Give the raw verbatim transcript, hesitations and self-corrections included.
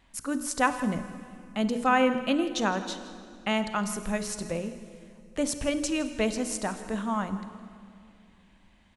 It's good stuff in it, and if I am any judge, and I'm supposed to be, there's plenty of better stuff behind.